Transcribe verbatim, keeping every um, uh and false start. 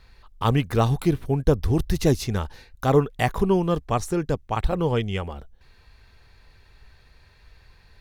আমি গ্রাহকের ফোনটা ধরতে চাইছি না কারণ এখনও ওনার পার্সেলটা পাঠানো হয়নি আমার।